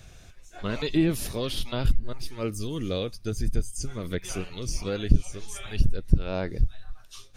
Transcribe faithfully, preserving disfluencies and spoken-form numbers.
Meine Ehefrau schnarcht manchmal so laut, dass ich das Zimmer wechseln muss, weil ich es sonst nicht ertrage.